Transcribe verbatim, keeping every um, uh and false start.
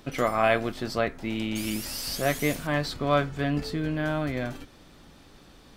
Metro High, which is like the second high school I've been to now, yeah.